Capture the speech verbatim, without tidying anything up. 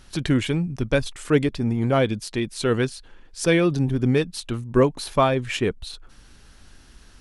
Constitution, the best frigate in the United States service, sailed into the midst of Broke's five ships.